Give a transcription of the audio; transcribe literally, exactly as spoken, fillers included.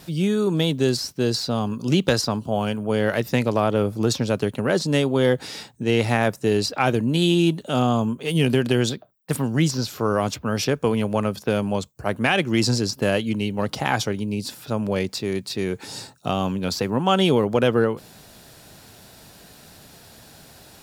You made this this um, leap at some point where I think a lot of listeners out there can resonate, where they have this either need, um, you know, there, there's different reasons for entrepreneurship, but you know, one of the most pragmatic reasons is that you need more cash, or you need some way to to um, you know, save more money or whatever.